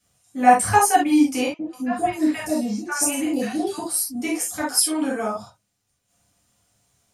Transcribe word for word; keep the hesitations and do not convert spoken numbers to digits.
La traçabilité nous permettrait de distinguer les deux sources d'extraction de l'or.